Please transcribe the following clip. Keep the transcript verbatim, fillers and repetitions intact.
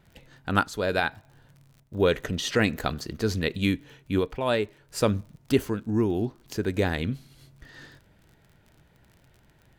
And that's where that word constraint comes in, doesn't it? You you apply some different rule to the game,